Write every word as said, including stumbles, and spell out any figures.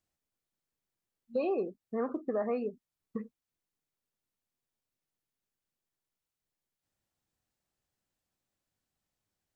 ليه؟ هي ممكن تبقى هي.